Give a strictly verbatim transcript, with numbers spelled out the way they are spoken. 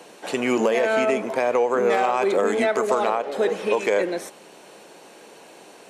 Can you lay no, a heating pad over it no, or not, we, or we you prefer not? Put heat okay. in the